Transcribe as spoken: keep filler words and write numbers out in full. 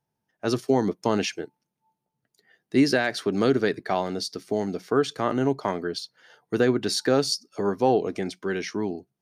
as a form of punishment. These acts would motivate the colonists to form the First Continental Congress, where they would discuss a revolt against British rule.